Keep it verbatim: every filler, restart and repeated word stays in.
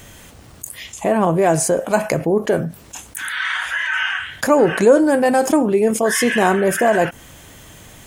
Här har vi alltså Rackarporten. Kråklunden, den har troligen fått sitt namn efter alla